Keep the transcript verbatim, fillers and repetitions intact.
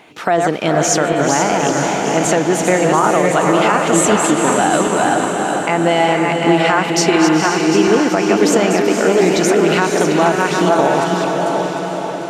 present in a certain way. And so this very model is like, we have to see people though, and then we have to be moved, like you were saying, I think earlier, just like we have to love people.